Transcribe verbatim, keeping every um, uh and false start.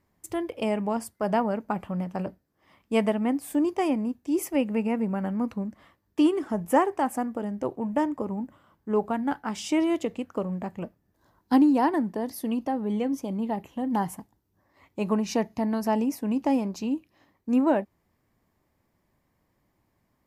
Assistant एअरबॉस पदावर पाठवण्यात आलं. या दरम्यान सुनीता यांनी तीस वेगवेगळ्या विमानांमधून तीन हजार तासांपर्यंत उड्डाण करून लोकांना आश्चर्यचकित करून टाकलं. आणि यानंतर सुनीता विल्यम्स यांनी गाठलं नासा. एकोणीसशे अठ्ठ्याण्णव साली सुनीता यांची निवड